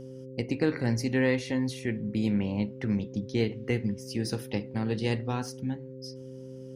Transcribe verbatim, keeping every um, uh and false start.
Ethical considerations should be made to mitigate the misuse of technology advancements.